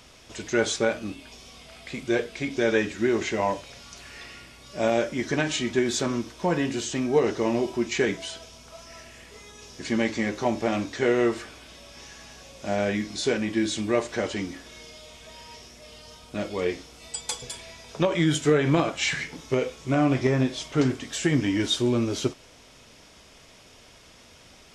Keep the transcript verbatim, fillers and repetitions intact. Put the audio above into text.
to dress that and keep that keep that edge real sharp, uh, you can actually do some quite interesting work on awkward shapes. If you're making a compound curve, uh, you can certainly do some rough cutting that way. Not used very much, but now and again it's proved extremely useful, and the